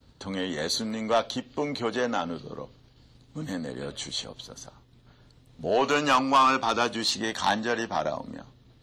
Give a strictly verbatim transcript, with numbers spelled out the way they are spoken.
통해 예수님과 기쁜 교제 나누도록 은혜 내려 주시옵소서. 모든 영광을 받아주시기 간절히 바라오며